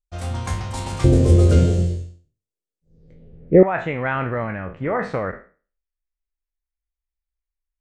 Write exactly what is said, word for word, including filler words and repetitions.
You're watching Round Roanoke, your source